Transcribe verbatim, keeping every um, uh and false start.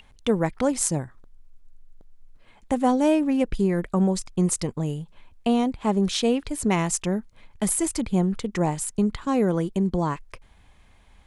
"Directly, sir." The valet reappeared almost instantly, and, having shaved his master, assisted him to dress entirely in black.